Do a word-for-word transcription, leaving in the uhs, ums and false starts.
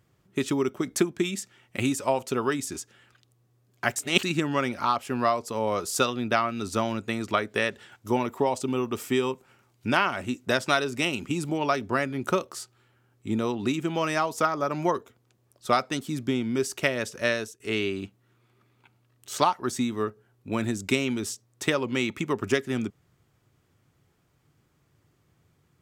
hit you with a quick two-piece, and he's off to the races. I see him running option routes or settling down in the zone and things like that, going across the middle of the field. Nah, he, that's not his game. He's more like Brandon Cooks. You know, leave him on the outside, let him work. So I think he's being miscast as a slot receiver when his game is tailor-made. People are projecting him to